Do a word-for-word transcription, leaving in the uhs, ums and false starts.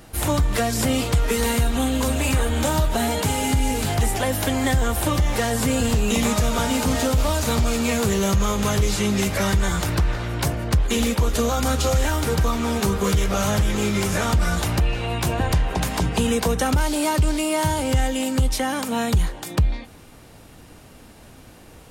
Fugazi, bila ya Mungu mi am nobody. This life ina fugazi. Nilitamani kutongoza mwenyewe la mambo yalishindikana. Nilipotoa macho yangu kwa Mungu kwenye bahari nilizama. Nilipotamani ya dunia yalinichanganya.